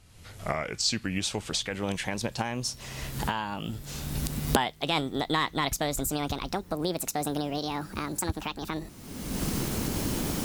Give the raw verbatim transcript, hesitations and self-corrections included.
Uh, it's super useful for scheduling transmit times. Um, but again, n not not exposed in Simulink, and I don't believe it's exposed in G N U Radio. Um, someone can correct me if I'm